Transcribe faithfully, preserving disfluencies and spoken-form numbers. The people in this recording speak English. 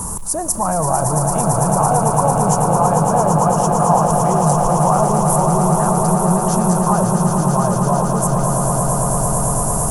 Since my arrival in England, I have accomplished what I have very much at heart, is providing for the captain of the chief pilot whom I have brought with me.